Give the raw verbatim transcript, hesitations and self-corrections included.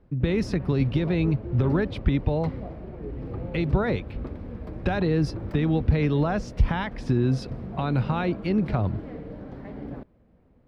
basically giving the rich people a break. That is, they will pay less taxes on high income.